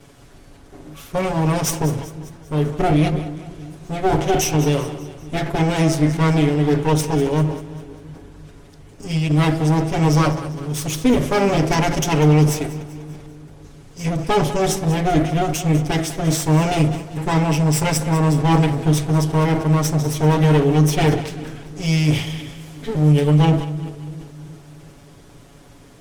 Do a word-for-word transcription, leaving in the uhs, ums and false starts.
Hvala naslov, ovaj prvi, njegovo ključno delo, jako je najizvikaniji, ono ga je proslavilo i najpoznatiji na zapadu. U suštini formalna i teoretična revolucija. I u tom smislu njegovi ključni tekstovi su oni koje možemo sresti u onom zborniku koji se kada spravio pod naslovom Sociologija revolucije i u njegovom delu.